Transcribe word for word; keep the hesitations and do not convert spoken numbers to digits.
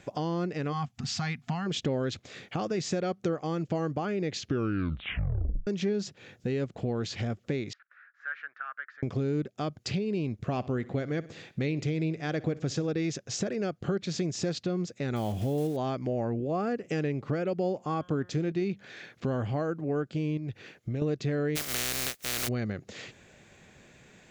on and off-site farm stores, how they set up their on-farm buying experience. Challenges they, of course, have faced. Session topics include obtaining proper equipment, maintaining adequate facilities, setting up purchasing systems, and a whole lot more. What an incredible opportunity for our hardworking military women.